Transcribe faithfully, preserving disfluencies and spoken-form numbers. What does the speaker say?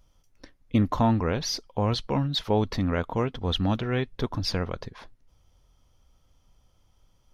In Congress, Osborne's voting record was moderate to conservative.